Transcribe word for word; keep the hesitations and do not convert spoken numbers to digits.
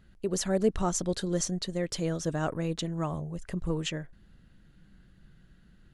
It was hardly possible to listen to their tales of outrage and wrong with composure.